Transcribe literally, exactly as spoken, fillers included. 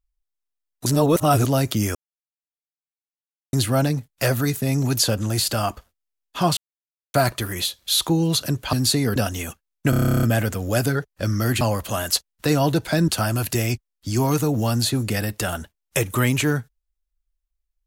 was no with either like you. Things running, everything would suddenly stop. Hospitals, factories, schools, and potency are done you. No matter the weather, emerging power plants, they all depend time of day. You're the ones who get it done. At Grainger,